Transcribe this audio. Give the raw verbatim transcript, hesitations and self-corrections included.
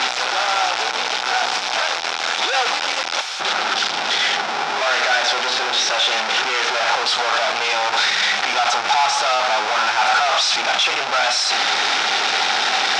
Alright guys, so just finished the session. Here's my post-workout meal. We got some pasta, about one and a half cups. We got chicken breasts.